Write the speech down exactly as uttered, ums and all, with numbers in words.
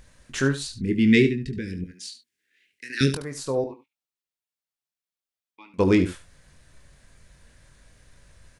Truths may be made into bad ones, and out of a soul, belief.